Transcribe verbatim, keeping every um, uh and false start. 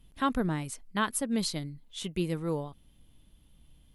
Compromise, not submission, should be the rule.